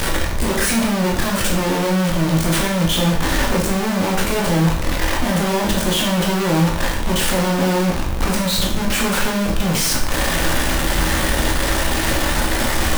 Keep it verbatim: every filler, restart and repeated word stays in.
exceedingly comfortable arrangement of the furniture of the room altogether, and the light of the chandelier, which fell away, possessed much reflecting peace.